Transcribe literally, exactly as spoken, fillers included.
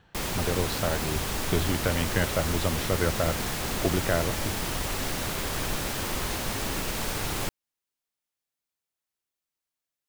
Magyarországi Közgyűjtemény Könyvtár Múzeum és Levéltár publikál